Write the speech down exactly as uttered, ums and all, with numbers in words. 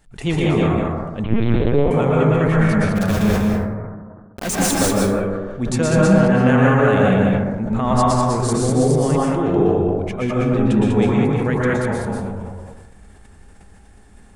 T V R, and as he spoke, we turned down a narrow lane and passed through a small wide door which opened into a wing with great atmosphere.